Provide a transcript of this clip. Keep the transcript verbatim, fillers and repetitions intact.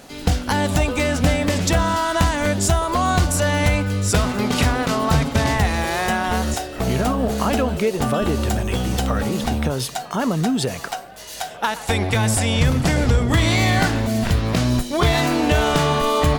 I think his name is John, I heard someone say something kind of like that. You know, I don't get invited to many of these parties because I'm a news anchor. I think I see him through the rear window.